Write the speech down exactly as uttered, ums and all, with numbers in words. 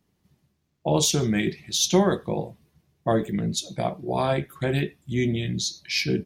also made historical arguments about why credit unions should